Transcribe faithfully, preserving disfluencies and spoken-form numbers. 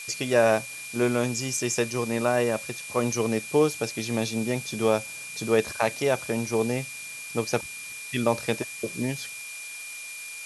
Est-ce qu'il y a le lundi, c'est cette journée-là et après tu prends une journée de pause parce que j'imagine bien que tu dois, tu dois être raqué après une journée. Donc ça peut être difficile d'entraîner d'autres muscles.